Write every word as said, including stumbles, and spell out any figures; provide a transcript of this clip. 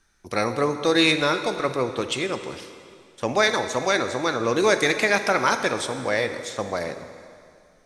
Comprar un producto original, comprar un producto chino, pues. Son buenos, son buenos, son buenos. Lo único que tienes que gastar más, pero son buenos, son buenos.